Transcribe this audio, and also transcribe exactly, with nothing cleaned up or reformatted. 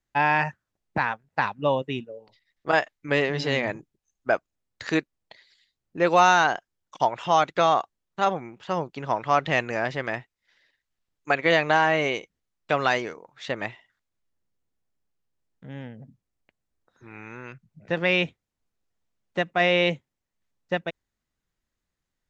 อ่าสามสามโลสี่โลไม่ไม่อืมไม่ใช่อย่างนั้นแบบคือเรียกว่าของทอดก็ถ้าผมถ้าผมกินของทอดแทนเนื้อใช่ไหมมันก็ยังได้กำไรอยู่ใช่ไหมอืมอืมจะไปจะไปจะไป